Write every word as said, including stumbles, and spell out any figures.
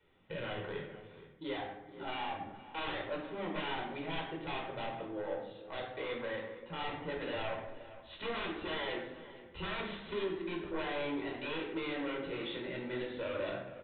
And I agree. Yeah. Um, all right, let's move on. We have to talk about the Wolves, our favorite, Tom Thibodeau. Stuart says, Tibbs seems to be playing an eight-man rotation in Minnesota.